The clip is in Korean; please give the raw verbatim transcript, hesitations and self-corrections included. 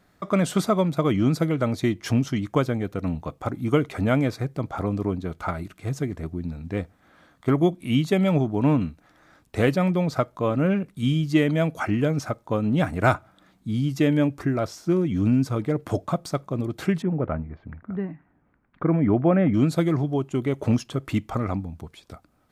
사건의 수사검사가 윤석열 당시의 중수 이과장이었다는 것, 바로 이걸 겨냥해서 했던 발언으로 이제 다 이렇게 해석이 되고 있는데 결국 이재명 후보는 대장동 사건을 이재명 관련 사건이 아니라 이재명 플러스 윤석열 복합 사건으로 틀지은 것 아니겠습니까? 네. 그러면 이번에 윤석열 후보 쪽의 공수처 비판을 한번 봅시다.